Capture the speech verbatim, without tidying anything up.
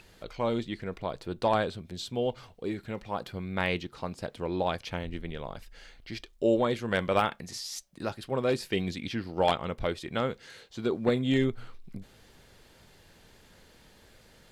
clothes, you can apply it to a diet, something small, or you can apply it to a major concept or a life change within your life. Just always remember that, and it's like it's one of those things that you just write on a post-it note, so that when you